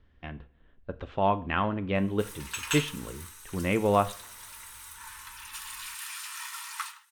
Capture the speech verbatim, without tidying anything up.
and that the fog now and again lifted sufficiently to enable us